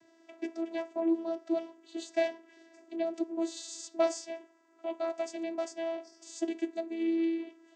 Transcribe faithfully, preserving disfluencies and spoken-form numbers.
Fiturnya volume tuan sistem ini untuk bus bassnya. Kalau ke atas ini bassnya sedikit lebih